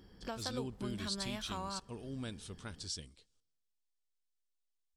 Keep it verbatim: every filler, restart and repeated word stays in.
As Lord Buddha's teachings are all meant for practicing.